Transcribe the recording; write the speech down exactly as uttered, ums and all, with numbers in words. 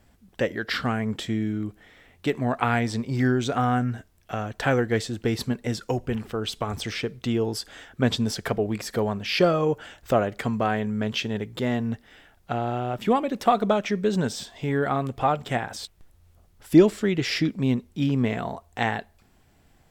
that you're trying to get more eyes and ears on, uh, Tyler Geiss's Basement is open for sponsorship deals. I mentioned this a couple weeks ago on the show. Thought I'd come by and mention it again. Uh, if you want me to talk about your business here on the podcast, feel free to shoot me an email at